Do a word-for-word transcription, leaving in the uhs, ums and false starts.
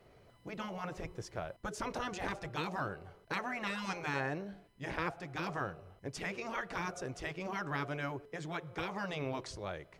We don't want to take this cut. But sometimes you have to govern. Every now and then, you have to govern. And taking hard cuts and taking hard revenue is what governing looks like.